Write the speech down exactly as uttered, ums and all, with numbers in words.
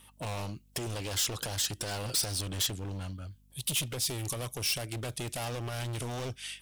a tényleges lakáshitel szerződési volumenben. Egy kicsit beszéljünk a lakossági betétállományról.